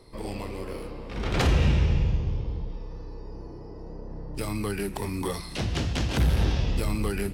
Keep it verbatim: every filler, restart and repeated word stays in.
Awamanora Yangale Gonga Yangale